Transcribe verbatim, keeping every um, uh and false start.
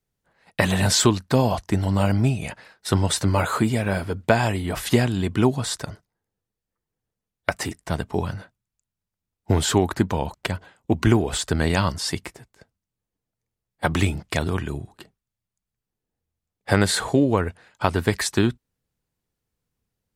Eller en soldat i någon armé som måste marschera över berg och fjäll i blåsten. Jag tittade på henne. Hon såg tillbaka och blåste mig i ansiktet. Jag blinkade och log. Hennes hår hade växt ut